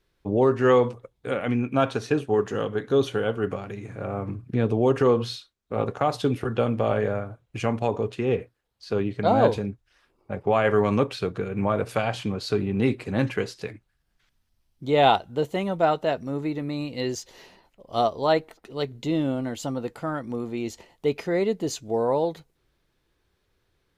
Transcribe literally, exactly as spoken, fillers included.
Wardrobe, uh, I mean, not just his wardrobe, it goes for everybody. Um, you know, the wardrobes, uh, the costumes were done by uh, Jean-Paul Gaultier. So you can Oh, imagine like why everyone looked so good and why the fashion was so unique and interesting. yeah. The thing about that movie to me is uh, like like Dune or some of the current movies, they created this world